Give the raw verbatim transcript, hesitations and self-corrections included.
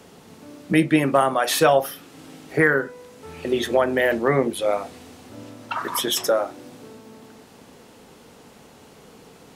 me being by myself here in these one-man rooms, uh, it's just, uh,